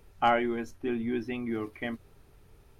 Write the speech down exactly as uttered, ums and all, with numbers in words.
Are you still using your camera?